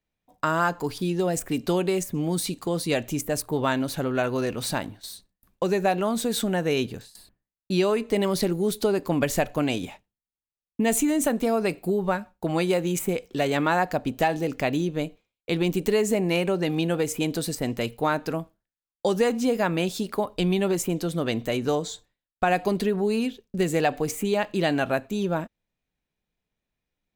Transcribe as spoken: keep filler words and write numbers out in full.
ha acogido a escritores, músicos y artistas cubanos a lo largo de los años. Oded Alonso es una de ellos, y hoy tenemos el gusto de conversar con ella. Nacida en Santiago de Cuba, como ella dice, la llamada capital del Caribe, el veintitrés de enero de mil novecientos sesenta y cuatro, Oded llega a México en mil novecientos noventa y dos para contribuir desde la poesía y la narrativa